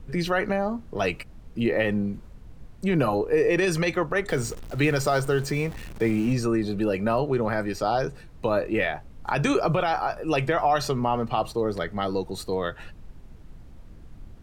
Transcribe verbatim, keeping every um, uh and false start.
these right now. Like, yeah, and you know, it, it is make or break because being a size thirteen, they easily just be like, no, we don't have your size. But yeah, I do. But I, I like there are some mom and pop stores, like my local store,